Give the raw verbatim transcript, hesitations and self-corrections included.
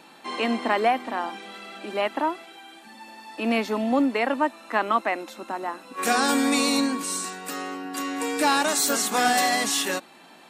Entre lletra i lletra hi neix un munt d'herba que no penso tallar. Camins que ara s'esvaeixen.